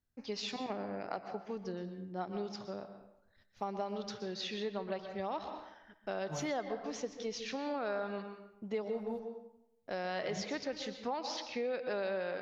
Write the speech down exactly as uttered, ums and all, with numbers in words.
Une question euh, à propos de- d'un autre, euh, enfin, d'un autre sujet dans Black Mirror. Euh, tu sais, Ouais. il y a beaucoup cette question euh, des robots. Euh, est-ce que toi, tu penses que euh,